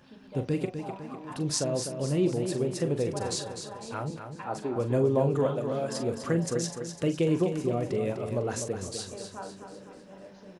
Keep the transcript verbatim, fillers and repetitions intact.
The bigots proved themselves unable to intimidate us, and, as we were no longer at the mercy of printers, they gave up the idea of molesting us.